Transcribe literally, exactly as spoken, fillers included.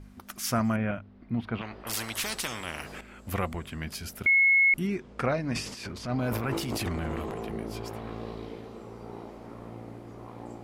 самое, ну, скажем, замечательное в работе медсестры и крайность, самая отвратительная в работе медсестры.